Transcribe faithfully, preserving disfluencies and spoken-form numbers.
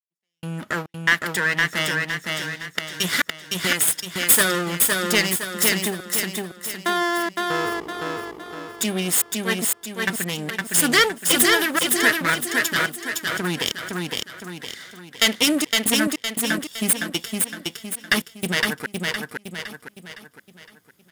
or react or anything or anything. We have this, so so Jenny, Jenny, do do we do we do happening? So then it's another road trip month, trip month, three day, three day, three day, three day. And in and in and in he's he's he's I he might regret, he might regret, he might regret, he might regret.